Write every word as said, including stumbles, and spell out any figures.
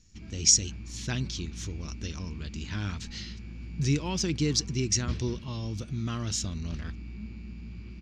They say thank you for what they already have. The author gives the example of marathon runner.